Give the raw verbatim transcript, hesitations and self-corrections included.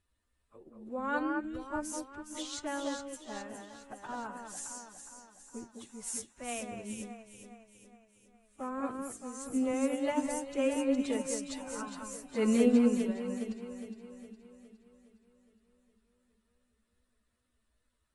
one possible shelter for us, which was Spain. France was no less dangerous to us than England.